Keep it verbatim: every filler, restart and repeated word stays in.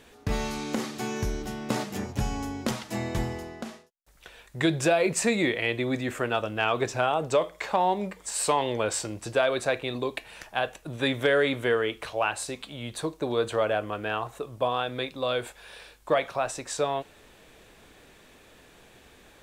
Good day to you, Andy with you for another nail guitar dot com song lesson. Today we're taking a look at the very, very classic, you took the words right out of my mouth, by Meat Loaf. Great classic song.